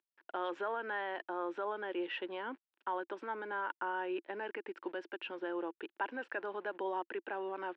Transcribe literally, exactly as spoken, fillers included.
zelené, zelené riešenia, ale to znamená aj energetickú bezpečnosť Európy. Partnerská dohoda bola pripravovaná